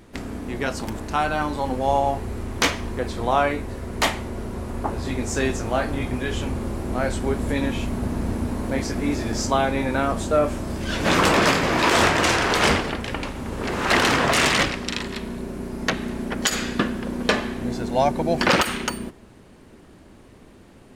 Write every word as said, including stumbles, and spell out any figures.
You've got some tie downs on the wall. You've got your light. As you can see, it's in light new condition. Nice wood finish. Makes it easy to slide in and out stuff. This is lockable.